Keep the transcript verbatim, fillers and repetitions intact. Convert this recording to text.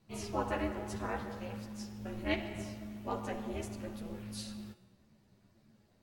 Iets wat er in het hart leeft, begrijpt wat de geest bedoelt.